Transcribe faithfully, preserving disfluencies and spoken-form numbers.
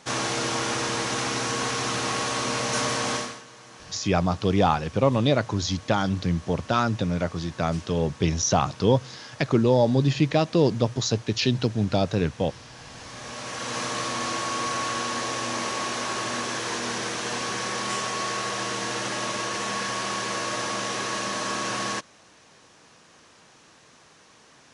sia amatoriale, però non era così tanto importante, non era così tanto pensato. Ecco, l'ho modificato dopo settecento puntate del podcast.